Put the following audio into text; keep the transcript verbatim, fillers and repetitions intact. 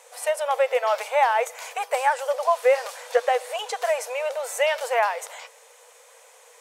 novecentos e noventa e nove reais e tem a ajuda do governo de até vinte e três mil e duzentos reais.